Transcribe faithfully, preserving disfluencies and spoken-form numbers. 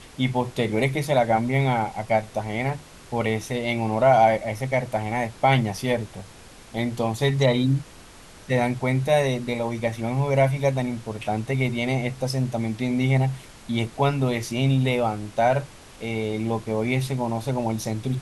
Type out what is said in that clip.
y posteriores que se la cambien a, a Cartagena por ese, en honor a, a ese Cartagena de España, ¿cierto? Entonces de ahí se dan cuenta de, de la ubicación geográfica tan importante que tiene este asentamiento indígena y es cuando deciden levantar eh, lo que hoy se conoce como el centro